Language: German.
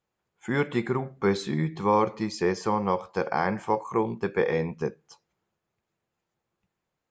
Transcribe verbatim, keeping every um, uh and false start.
Für die Gruppe Süd war die Saison nach der Einfachrunde beendet.